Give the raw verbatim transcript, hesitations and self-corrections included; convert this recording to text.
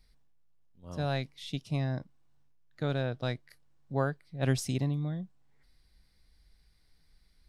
Wow. So like she can't go to like work at her seat anymore.